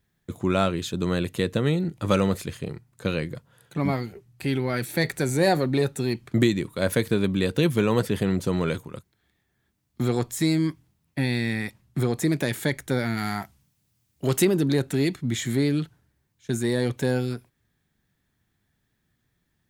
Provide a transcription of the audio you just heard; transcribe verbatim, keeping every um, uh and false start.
מולקולרי שדומה לקטמין, אבל לא מצליחים כרגע. כלומר, כאילו האפקט הזה, אבל בלי הטריפ. בדיוק, האפקט הזה בלי הטריפ, ולא מצליחים למצוא מולקולה. ורוצים, אה, ורוצים את האפקט, ה... רוצים את זה בלי הטריפ, בשביל שזה יהיה יותר...